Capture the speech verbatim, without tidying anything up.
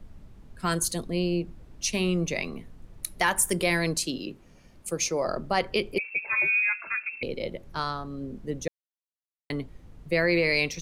constantly changing. That's the guarantee for sure. But it, it's complicated. Um, the job is very, very interesting.